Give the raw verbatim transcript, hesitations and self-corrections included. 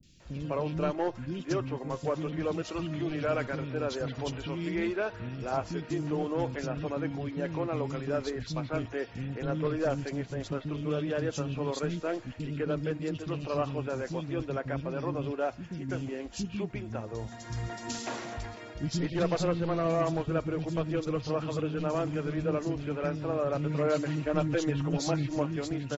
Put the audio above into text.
para un tramo de ocho coma cuatro kilómetros que unirá la carretera de As Pontes-Ortigueira, la A C ciento uno en la zona de Cuiña con la localidad de Espasante. En la actualidad, en esta infraestructura viaria tan solo restan y quedan pendientes los trabajos de adecuación de la capa de rodadura y también su pintado. Y si la pasada semana hablábamos de la preocupación de los trabajadores de Navantia debido al anuncio de la entrada de la petrolera mexicana Pemex como máximo accionista